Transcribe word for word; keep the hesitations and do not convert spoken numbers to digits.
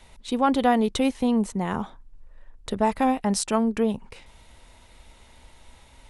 She wanted only two things now, tobacco and strong drink.